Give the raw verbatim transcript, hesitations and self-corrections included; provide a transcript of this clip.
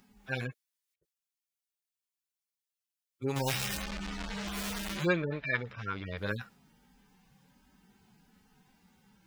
Evet.รู้ไหมเรื่องนั้นกลายเป็นข่าวใหญ่ไปแล้ว